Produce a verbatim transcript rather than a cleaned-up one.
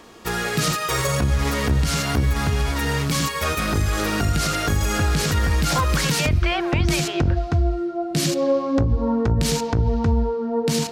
Propriété Musée Libre.